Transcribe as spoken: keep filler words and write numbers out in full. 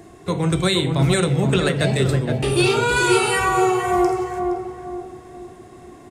இப்போ கொண்டு போய் மம்மியோட மூக்குல லைட்டா தேய்ச்சு